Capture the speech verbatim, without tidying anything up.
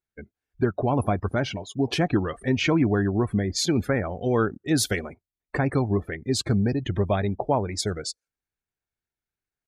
Their qualified professionals will check your roof and show you where your roof may soon fail or is failing. Kaiko Roofing is committed to providing quality service.